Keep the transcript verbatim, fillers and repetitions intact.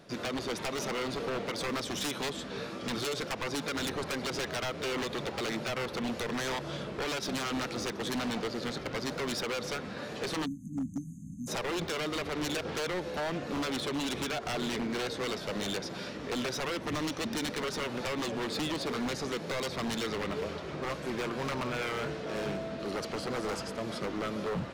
capacitándose, estar desarrollándose como personas, sus hijos, mientras ellos se capacitan, el hijo está en clase de karate, el otro toca la guitarra, o está en un torneo, o la señora en una clase de cocina mientras el señor se capacita, o viceversa. Es un desarrollo integral de la familia, pero con una visión muy dirigida al ingreso de las familias. El desarrollo económico tiene que verse reflejado en los bolsillos y en las mesas de todas las familias de Guanajuato. Bueno, y de alguna manera, eh, pues las personas de las que estamos hablando